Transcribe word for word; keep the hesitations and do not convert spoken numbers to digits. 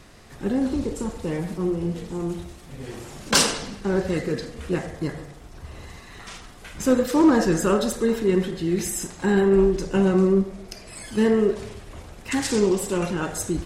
I don't think it's up there on the... Um, okay, good. Yeah, yeah. So the format is, I'll just briefly introduce, and um, then Catherine will start out speaking